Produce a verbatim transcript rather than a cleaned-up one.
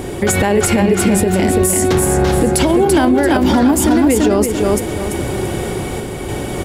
that attended these events. The total number of homeless individuals